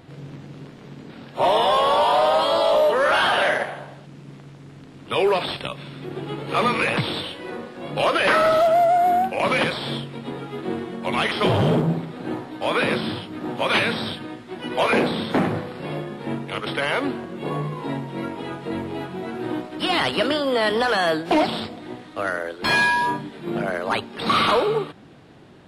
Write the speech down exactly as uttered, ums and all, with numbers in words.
Oh, brother! No rough stuff. None of this. Or this. Or this. Or like so. Or this. Or this. Or this. You understand? Yeah, you mean uh, none of this? Or this? Or like so?